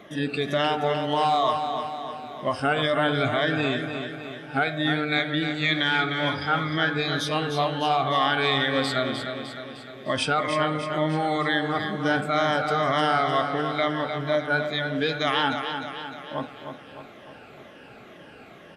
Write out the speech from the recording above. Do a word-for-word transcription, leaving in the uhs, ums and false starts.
كتاب الله وخير الهدي هدي نبينا محمد صلى الله عليه وسلم وشر الأمور محدثاتها وكل محدثة بدعة